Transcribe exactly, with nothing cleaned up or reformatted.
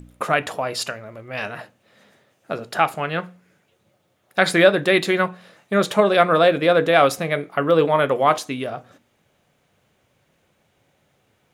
Cried twice during that movie. Man, that was a tough one, you know? Actually, the other day, too, you know, you know, it's totally unrelated. The other day, I was thinking I really wanted to watch the uh,